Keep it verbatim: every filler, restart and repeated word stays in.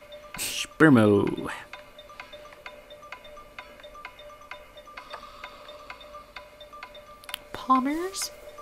Spermo. Palmer's?